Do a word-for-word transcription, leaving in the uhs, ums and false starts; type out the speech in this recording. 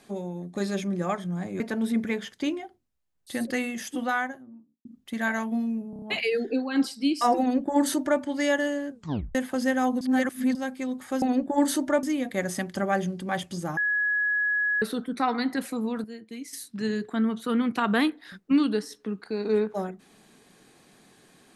ou coisas melhores, não é? Eu, até nos empregos que tinha, tentei estudar, tirar algum, É, eu, eu antes disto, algum curso para poder, eh, poder fazer algo de dinheiro devido daquilo que fazia. Um curso para fazia, que era sempre trabalhos muito mais pesados. eu sou totalmente a favor de- disso, de quando uma pessoa não está bem, muda-se, porque eh, Claro.